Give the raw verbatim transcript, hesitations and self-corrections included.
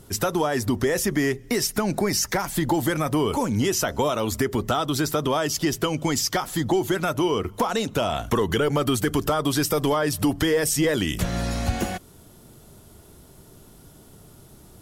Estaduais do P S B estão com SCAF Governador. Conheça agora os deputados estaduais que estão com SCAF Governador quarenta. Programa dos Deputados Estaduais do P S L.